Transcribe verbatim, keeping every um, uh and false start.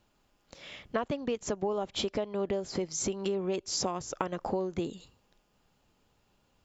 Nothing beats a bowl of chicken noodles with zingy red sauce on a cold day.